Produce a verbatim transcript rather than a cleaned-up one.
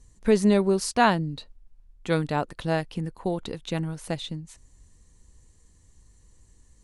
Prisoner will stand, droned out the clerk in the Court of General Sessions.